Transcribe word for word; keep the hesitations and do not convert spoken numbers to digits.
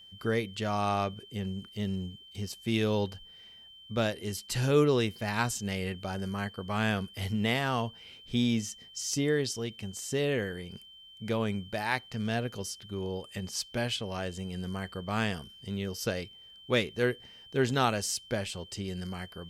great job in in his field, but is totally fascinated by the microbiome. And now he's seriously considering going back to medical school and specializing in the microbiome. And you'll say, wait, there there's not a specialty in the micro